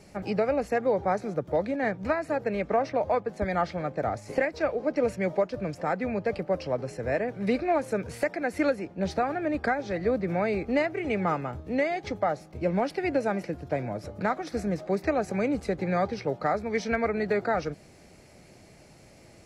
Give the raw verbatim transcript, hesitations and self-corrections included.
i dovela sebe u opasnost da pogine. Dva sata nije prošlo, opet sam je našla na terasi. Sreća, uhvatila sam je u početnom stadijumu, tek je počela da se vere. Viknula sam, Sekana silazi, na šta ona meni kaže, ljudi moji, ne brini mama, neću pasti. Jel možete vi da zamislite taj mozak? Nakon što sam je spustila, sam u inicijativno otišla u kaznu, više ne moram ni da joj kažem.